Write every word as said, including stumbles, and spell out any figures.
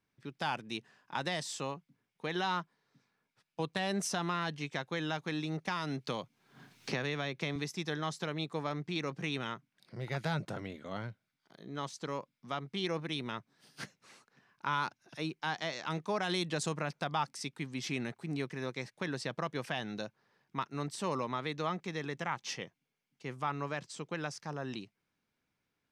più tardi. Adesso quella potenza magica, quella, quell'incanto che aveva che ha investito il nostro amico vampiro prima. Mica tanto amico, eh? Il nostro vampiro prima ha, ha, ha, ancora leggia sopra il Tabaxi qui vicino, e quindi io credo che quello sia proprio Fend. Ma non solo, ma vedo anche delle tracce che vanno verso quella scala lì.